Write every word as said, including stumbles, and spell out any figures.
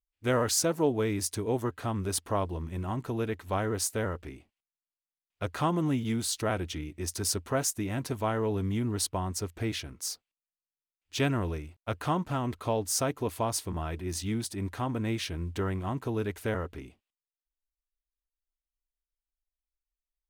There are several ways to overcome this problem in oncolytic virus therapy. A commonly used strategy is to suppress the antiviral immune response of patients. Generally, a compound called cyclophosphamide is used in combination during oncolytic therapy.